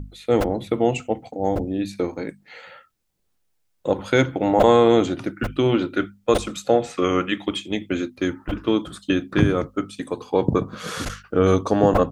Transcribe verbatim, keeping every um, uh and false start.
C'est bon, c'est bon, je comprends, oui, c'est vrai. Après, pour moi, j'étais plutôt, j'étais pas substance euh, nicotinique, mais j'étais plutôt tout ce qui était un peu psychotrope, euh, comme on